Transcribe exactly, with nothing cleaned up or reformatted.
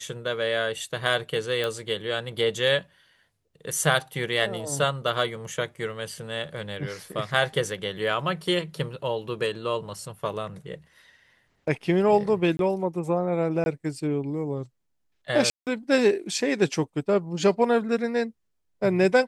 içinde veya işte herkese yazı geliyor. Hani gece sert yürüyen Ya. insan daha yumuşak yürümesini öneriyoruz falan. Herkese geliyor ama ki kim olduğu belli olmasın falan diye. Ya kimin olduğu Ee, belli olmadığı zaman herhalde herkese yolluyorlar. Ya evet. şimdi bir de şey de çok kötü abi. Bu Japon evlerinin ya neden